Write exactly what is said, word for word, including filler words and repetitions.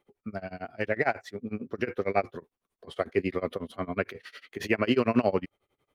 con ai ragazzi, un progetto tra l'altro posso anche dirlo, tanto non so non è che che si chiama Io non odio.